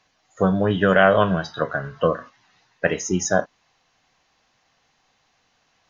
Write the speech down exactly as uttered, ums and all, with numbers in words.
Fue muy llorado nuestro cantor, precisa